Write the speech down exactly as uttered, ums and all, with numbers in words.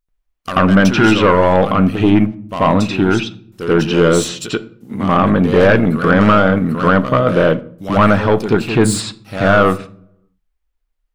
Our mentors are all unpaid volunteers. They're just mom and dad and grandma and grandpa that want to help their kids have